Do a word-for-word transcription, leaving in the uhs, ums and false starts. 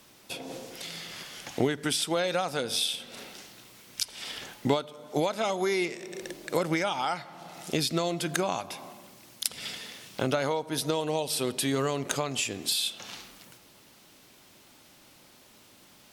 We persuade others. But what are we, what we are is known to God. And I hope is known also to your own conscience.